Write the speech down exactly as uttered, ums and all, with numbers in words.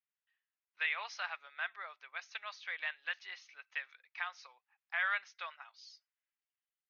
They also have a member of the Western Australian Legislative Council, Aaron Stonehouse.